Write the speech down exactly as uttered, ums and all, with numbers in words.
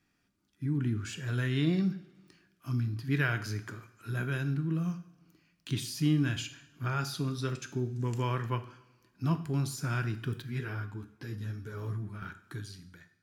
Július elején, amint virágzik a levendula, kis színes vászonzacskókba varva, napon szárított virágot tegyen be a ruhák közibe.